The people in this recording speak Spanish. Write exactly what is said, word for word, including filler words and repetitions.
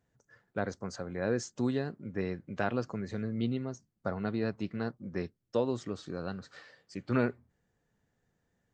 La responsabilidad es tuya de dar las condiciones mínimas para una vida digna de todos los ciudadanos. Si tú no,